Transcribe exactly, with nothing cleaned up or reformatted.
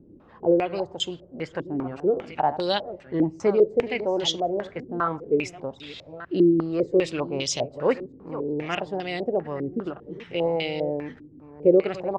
a lo largo de estos, de estos años, ¿no? Para toda la serie ochenta y todos los submarinos que estaban previstos. Y eso es lo que se ha hecho hoy. Más resumidamente no puedo decirlo. Eh, creo que nos tenemos